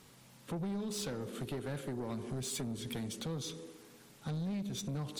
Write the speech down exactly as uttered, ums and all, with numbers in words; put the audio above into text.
For we also forgive everyone who has sinned against us, and lead us not